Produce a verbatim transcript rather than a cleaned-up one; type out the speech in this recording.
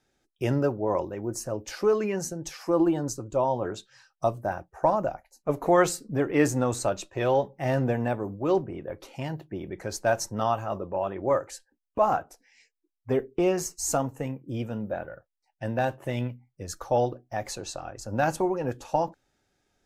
in the world. They would sell trillions and trillions of dollars of that product. Of course, there is no such pill, and there never will be. There can't be, because that's not how the body works. But there is something even better, and that thing is called exercise. And that's what we're going to talk